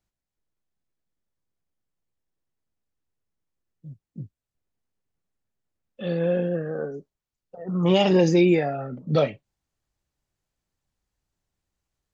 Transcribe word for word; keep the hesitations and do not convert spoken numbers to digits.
آه، مياه غازية دايت.